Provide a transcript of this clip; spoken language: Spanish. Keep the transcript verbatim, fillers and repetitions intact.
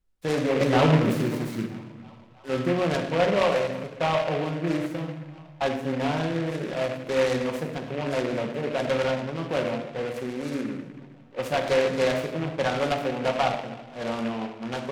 Desde la única, sí, sí, sí. Lo último me acuerdo es que está Owen Wilson. Al final, este, no sé, están como en la biblioteca, de verdad no me acuerdo, pero sí, o sea, que, que así como esperando la segunda parte, pero no, no me acuerdo.